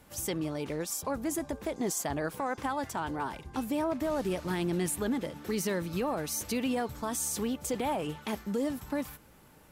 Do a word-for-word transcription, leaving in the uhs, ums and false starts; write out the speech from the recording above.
simulators, or visit the fitness center for a Peloton ride. Availability at Langham is limited. Reserve your Studio Plus suite today at live prefer